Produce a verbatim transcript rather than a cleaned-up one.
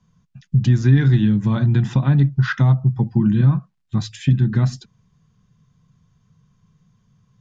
Die Serie war in den Vereinigten Staaten populär, was viele Gast